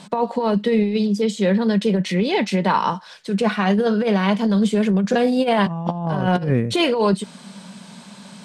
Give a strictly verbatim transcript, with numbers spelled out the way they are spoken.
包括对于一些学生的这个职业指导，就这孩子未来他能学什么专业，哦，呃，对。这个我觉